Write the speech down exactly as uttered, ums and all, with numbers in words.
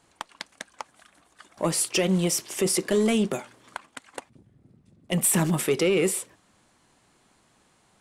or strenuous physical labor. And some of it is.